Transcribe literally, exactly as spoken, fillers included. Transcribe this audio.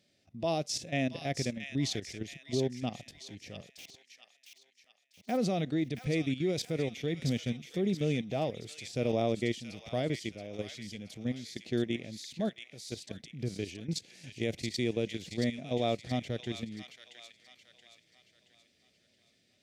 Bots and academic researchers will not be charged. Amazon agreed to pay the U S Federal Trade Commission thirty million dollars to settle allegations of privacy violations in its Ring Security and Smart Assistant divisions. The F T C alleges Ring allowed contractors in Ukraine